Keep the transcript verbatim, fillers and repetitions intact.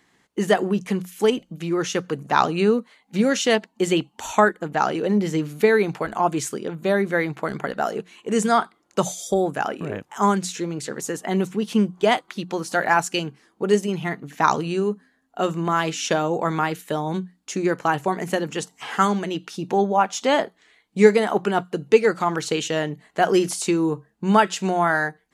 is that we conflate viewership with value. Viewership is a part of value, and it is a very important, obviously, a very, very important part of value. It is not the whole value right. on streaming services. And if we can get people to start asking, what is the inherent value of my show or my film to your platform, instead of just how many people watched it, you're going to open up the bigger conversation that leads to much more